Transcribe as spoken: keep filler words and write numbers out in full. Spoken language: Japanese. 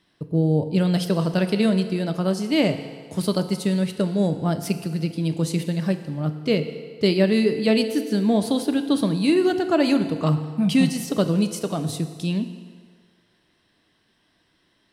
こういろんな人が働けるようにというような形で子育て中の人も、まあ、積極的にこうシフトに入ってもらってでやるやりつつも、そうするとその夕方から夜とか休日とか土日とかの出勤